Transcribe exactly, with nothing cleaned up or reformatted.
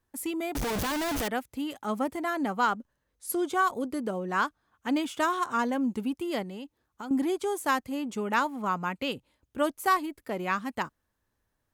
કાસિમે પોતાના તરફથી અવધના નવાબ શુજા ઉદ દૌલા અને શાહ આલમ દ્વિતીયને અંગ્રેજો સાથે જોડાવવા માટે પ્રોત્સાહિત કર્યા હતા.